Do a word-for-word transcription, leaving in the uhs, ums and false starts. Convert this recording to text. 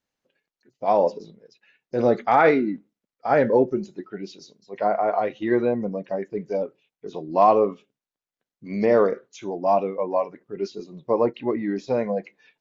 Catholicism is. And like I I am open to the criticisms. Like I, I I hear them and like I think that there's a lot of merit to a lot of a lot of the criticisms. But like what you were saying, like